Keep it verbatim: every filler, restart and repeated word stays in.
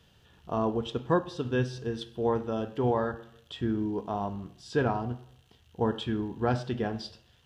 uh, which the purpose of this is for the door to um, sit on or to rest against